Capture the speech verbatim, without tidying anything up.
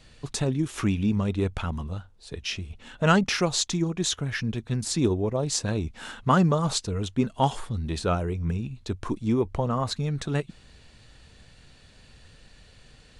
"I'll tell you freely, my dear Pamela," said she, "and I trust to your discretion to conceal what I say. My master has been often desiring me to put you upon asking him to let you